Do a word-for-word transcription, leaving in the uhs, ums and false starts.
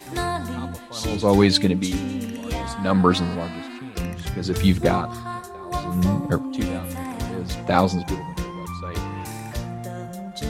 top of funnel is always going to be the largest numbers and the largest change, because if you've got one thousand or two thousand, thousands of people on your website,